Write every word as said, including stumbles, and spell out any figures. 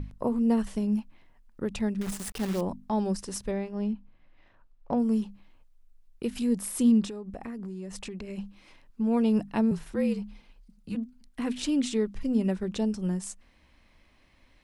"Oh, nothing," returned Missus Kendall, almost despairingly. "Only, if you had seen Joe Bagley yesterday morning, I'm afraid you'd have changed your opinion of her gentleness.